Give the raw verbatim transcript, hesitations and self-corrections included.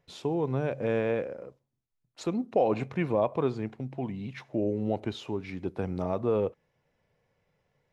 pessoa, né? É, você não pode privar, por exemplo, um político ou uma pessoa de determinada